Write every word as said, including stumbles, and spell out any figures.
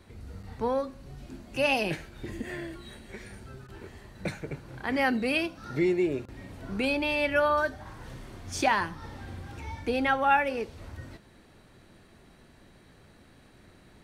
Poke. Ano yan, B? Bini. Binirot siya. Tinawarit.